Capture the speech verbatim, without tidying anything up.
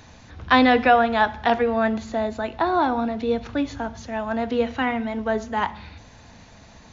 I know growing up, everyone says like, oh, I want to be a police officer, I want to be a fireman, was that